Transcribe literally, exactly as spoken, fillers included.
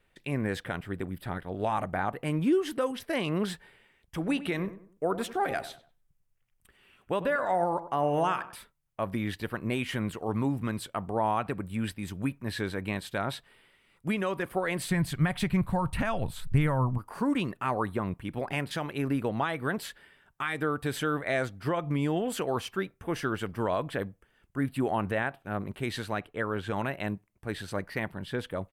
in this country that we've talked a lot about and use those things to weaken or destroy us. Well, there are a lot of these different nations or movements abroad that would use these weaknesses against us. We know that, for instance, Mexican cartels, they are recruiting our young people and some illegal migrants either to serve as drug mules or street pushers of drugs. I briefed you on that um, in cases like Arizona and places like San Francisco.